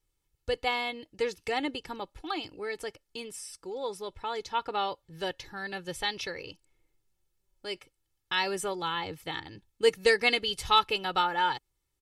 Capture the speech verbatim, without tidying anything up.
But then there's going to become a point where it's like in schools, they'll probably talk about the turn of the century. Like, I was alive then. Like, they're going to be talking about us.